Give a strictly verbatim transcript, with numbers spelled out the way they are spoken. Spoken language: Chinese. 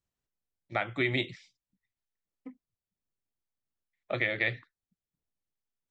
男闺蜜。OK OK。